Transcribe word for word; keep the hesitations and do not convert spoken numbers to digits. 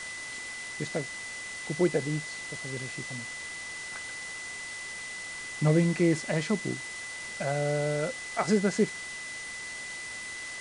Když tak kupujte víc, to se vyřeší samo. Novinky z e-shopu. E, asi jste si